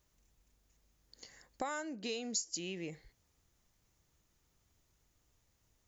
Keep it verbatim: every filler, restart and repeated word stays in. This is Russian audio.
пан геймс тиви